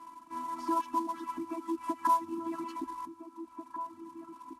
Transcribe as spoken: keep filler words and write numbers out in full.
Все, что может пригодиться камню.